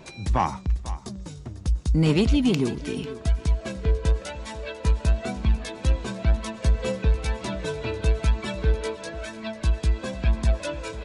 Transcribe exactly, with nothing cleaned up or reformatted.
Dva. Nevidljivi ljudi.